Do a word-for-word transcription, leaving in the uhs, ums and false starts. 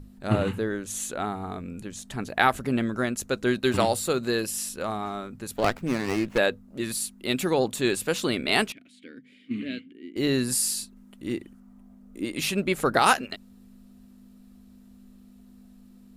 Uh, mm-hmm. There's um, there's tons of African immigrants, but there, there's also this uh, this black community that is integral to, especially in Manchester, mm-hmm. that is it, it shouldn't be forgotten.